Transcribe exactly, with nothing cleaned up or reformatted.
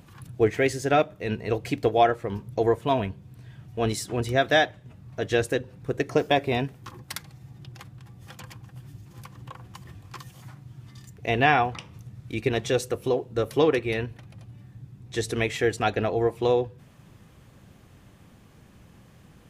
where it traces it up, and it'll keep the water from overflowing. Once you, once you have that adjusted, put the clip back in, and now you can adjust the float the float again, just to make sure it's not going to overflow.